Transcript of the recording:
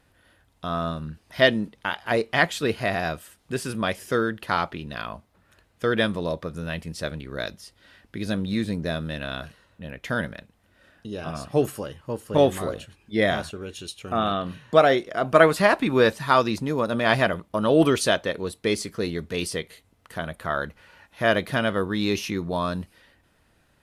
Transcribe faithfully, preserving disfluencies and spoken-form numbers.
Um, hadn't I, I actually have, this is my third copy now, third envelope of the nineteen seventy Reds, because I'm using them in a in a tournament. Yes, uh, hopefully, hopefully, hopefully, March, yeah. Master Rich's tournament. Um, but I but I was happy with how these new ones. I mean, I had a, an older set that was basically your basic kind of card. Had a kind of a reissue one.